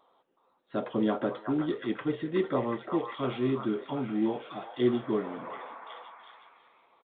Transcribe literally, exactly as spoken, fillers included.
Sa première patrouille est précédée par un court trajet de Hambourg à Heligoland.